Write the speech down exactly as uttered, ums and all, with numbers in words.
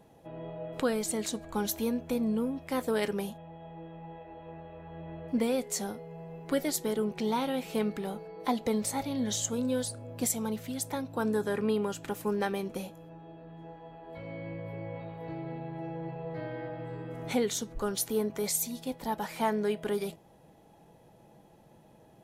pues el subconsciente nunca duerme. De hecho, puedes ver un claro ejemplo al pensar en los sueños que se manifiestan cuando dormimos profundamente. El subconsciente sigue trabajando y proyectando